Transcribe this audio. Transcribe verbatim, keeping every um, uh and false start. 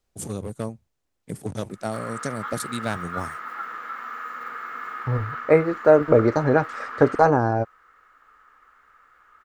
Phù hợp hay không? Nếu phù hợp thì tao chắc là tao sẽ đi làm ở ngoài. Ừ. Ê, ta, bởi vì tao thấy là thực ra là